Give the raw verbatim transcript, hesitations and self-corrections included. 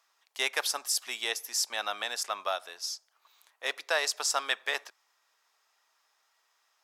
και έκαψαν τις πληγές της με αναμένες λαμπάδες. Έπειτα έσπασαν με πέτρες